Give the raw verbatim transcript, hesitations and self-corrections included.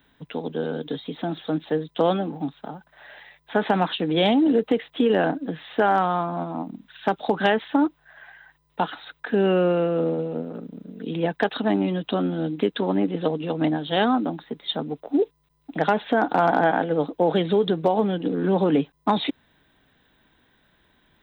autour de, de six cent soixante-seize tonnes. Bon, ça, ça, ça marche bien. Le textile, ça, ça progresse parce que il y a quatre-vingt-un tonnes détournées des ordures ménagères, donc c'est déjà beaucoup, grâce à, à, au réseau de bornes de Le Relais. Ensuite,